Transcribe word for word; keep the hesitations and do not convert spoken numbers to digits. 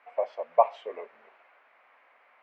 face à Barcelone.